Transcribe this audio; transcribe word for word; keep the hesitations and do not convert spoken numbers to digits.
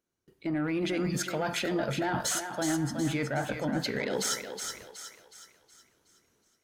in arranging his collection of maps, plans, and geographical materials.